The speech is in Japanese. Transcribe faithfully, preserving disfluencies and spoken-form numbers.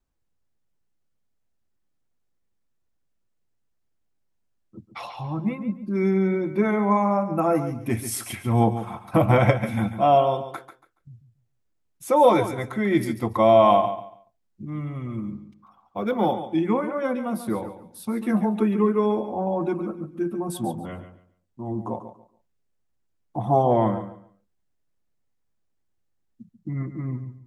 多人数ではないですけど、はい。あの、くそうですね、クイズとか、うん。あ、でも、いろいろやりますよ。最近本当いろいろあ出て、出てますもんね。なんか、はい。うんうん。